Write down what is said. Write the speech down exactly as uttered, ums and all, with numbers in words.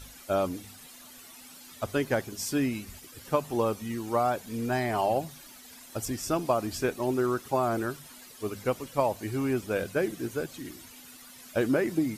Um, I think I can see a couple of you right now. I see somebody sitting on their recliner with a cup of coffee. Who is that? David, is that you? It may be